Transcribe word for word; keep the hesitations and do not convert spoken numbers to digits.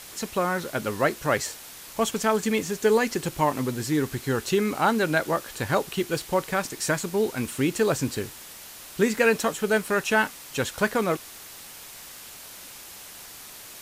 suppliers at the right price. Hospitality Mates is delighted to partner with the Zero Procure team and their network to help keep this podcast accessible and free to listen to. Please get in touch with them for a chat. Just click on their